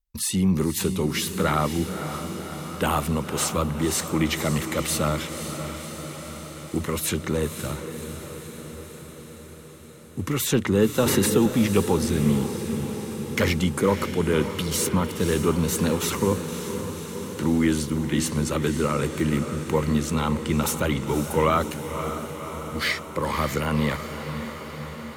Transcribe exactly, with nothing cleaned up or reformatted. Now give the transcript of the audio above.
Nosím v ruce to už zprávu, dávno po svatbě s kuličkami v kapsách, uprostřed léta. Uprostřed léta se stoupíš do podzemí. Každý krok podél písma, které dodnes neoschlo, průjezdů, kde jsme za vedra lepili úporně známky na starý dvoukolák, už prohavraný jak